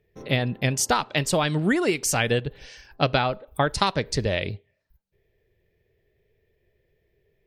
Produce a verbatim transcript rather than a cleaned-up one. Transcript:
and and stop. And so I'm really excited about our topic today.